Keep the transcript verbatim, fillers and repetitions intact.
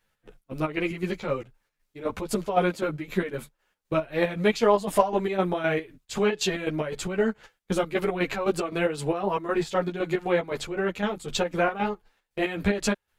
I'm not going to give you the code. You know, put some thought into it, be creative. But and make sure also follow me on my Twitch and my Twitter, because I'm giving away codes on there as well. I'm already starting to do a giveaway on my Twitter account, so check that out and pay attention.